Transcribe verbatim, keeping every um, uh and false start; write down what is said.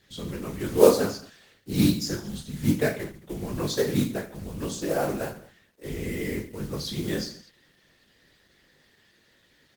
son menos riesgosas, y se justifica que como no se grita, como no se habla, eh, pues los cines